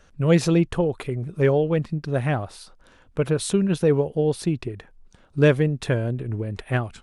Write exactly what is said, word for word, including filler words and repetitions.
Noisily talking, they all went into the house, but as soon as they were all seated, Levin turned and went out.